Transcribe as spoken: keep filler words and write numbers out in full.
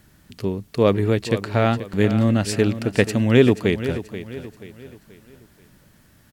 तो तो अभिवाचक हा वेल नोन असेल तर त्याच्यामुळे लोक येतात.